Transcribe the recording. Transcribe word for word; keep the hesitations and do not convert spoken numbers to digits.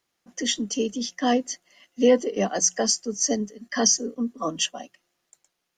praktischen Tätigkeit lehrte er als Gastdozent in Kassel und Braunschweig.